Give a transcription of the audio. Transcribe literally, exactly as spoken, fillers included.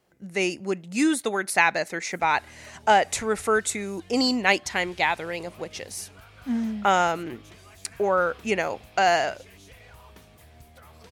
they would use the word Sabbath or Shabbat uh, to refer to any nighttime gathering of witches. Mm. Um, or, you know, uh,